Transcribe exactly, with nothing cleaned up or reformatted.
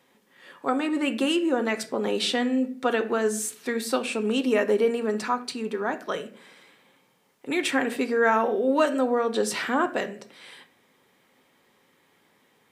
Or maybe they gave you an explanation, but it was through social media. They didn't even talk to you directly. And you're trying to figure out what in the world just happened.